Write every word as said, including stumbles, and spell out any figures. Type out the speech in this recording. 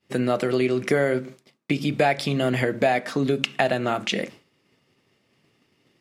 Another little girl, piggybacking on her back, looked at an object.